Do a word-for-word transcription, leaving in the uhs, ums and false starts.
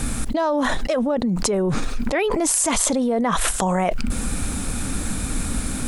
No, it wouldn't do. There ain't necessity enough for it.